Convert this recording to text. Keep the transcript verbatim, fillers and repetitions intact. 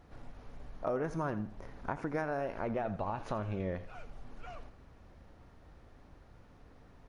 Oh, that's my... I forgot I, I got bots on here.